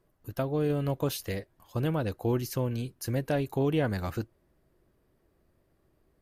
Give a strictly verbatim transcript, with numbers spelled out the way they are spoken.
歌声を残して骨まで凍りそうに冷たい氷雨が降っ